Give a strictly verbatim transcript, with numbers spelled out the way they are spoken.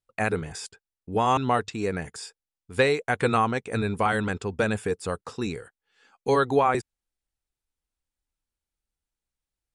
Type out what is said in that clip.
Atomist, Juan Martínez. The economic and environmental benefits are clear. Uruguay's